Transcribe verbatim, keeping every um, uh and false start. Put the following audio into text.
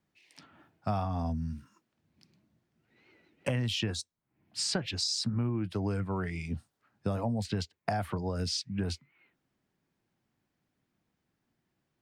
Um, and it's just such a smooth delivery, like almost just effortless, just